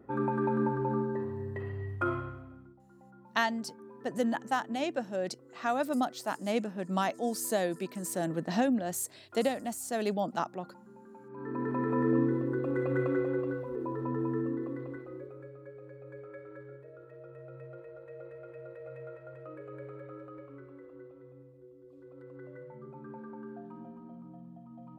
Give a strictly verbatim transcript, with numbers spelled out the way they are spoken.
And But the, that neighbourhood, however much that neighbourhood might also be concerned with the homeless, they don't necessarily want that block.